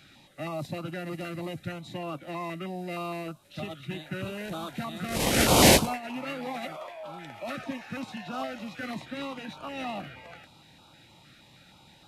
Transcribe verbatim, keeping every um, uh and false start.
Uh, so they're going to go to the left-hand side. Oh, little uh, chip kick there. Comes over. Uh, you know what? I think Chrissy Jones is going to score this. Oh.